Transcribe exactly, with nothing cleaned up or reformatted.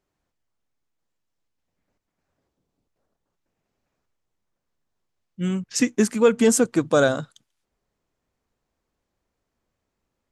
Mm, sí, es que igual pienso que para,